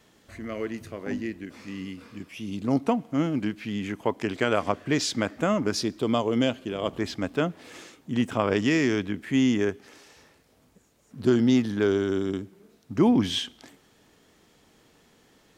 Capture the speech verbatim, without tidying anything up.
Fumaroli travaillait depuis, depuis longtemps. Hein, depuis, je crois que quelqu'un l'a rappelé ce matin. Ben, c'est Thomas Remer qui l'a rappelé ce matin. Il y travaillait depuis deux mille douze.